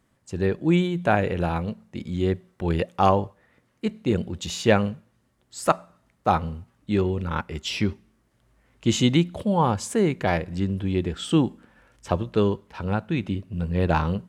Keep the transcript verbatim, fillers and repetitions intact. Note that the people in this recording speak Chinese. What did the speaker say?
一个伟大的人伫伊的背后，一定有一双撒动摇拿的手。其实你看世界人类的历史，差不多通啊对伫两个人